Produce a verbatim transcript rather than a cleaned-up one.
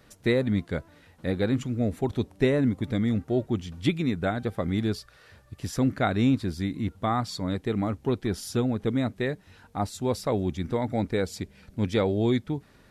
térmica, é, garante um conforto térmico e também um pouco de dignidade a famílias que são carentes e, e passam a ter maior proteção e também até a sua saúde. Então acontece no dia oito